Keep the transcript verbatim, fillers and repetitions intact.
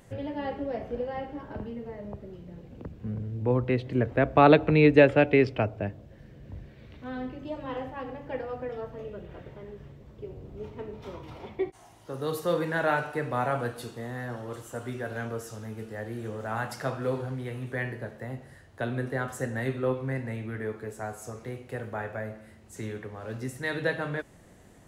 लगाया था वैसे लगाया था, अभी लगाया था पनीर डाल। बहुत टेस्टी लगता है, पालक पनीर जैसा टेस्ट आता है। हाँ, क्योंकि हमारा साग ना कड़वा कड़वा सा नहीं बनता, पता नहीं क्यों, मीठा मीठा बनता है। तो दोस्तों अभी ना रात के बारह बज चुके हैं और सभी कर रहे हैं बस सोने की तैयारी। और आज का ब्लॉग हम यहीं पे एंड करते हैं। कल मिलते हैं आपसे नए ब्लॉग में नई वीडियो के साथ। So take care, bye bye, C you tomorrow. जिसने अभी तक हमें